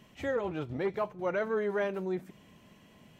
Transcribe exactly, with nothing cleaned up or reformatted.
Sure, he'll just make up whatever he randomly feels.